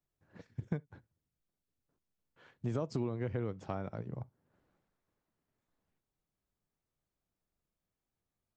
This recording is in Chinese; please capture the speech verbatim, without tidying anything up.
你知道竹轮跟黑轮差在哪里吗？